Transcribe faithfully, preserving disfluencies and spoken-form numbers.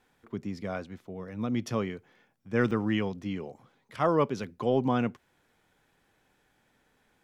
with these guys before, and let me tell you, they're the real deal. ChiroUp is a gold mine of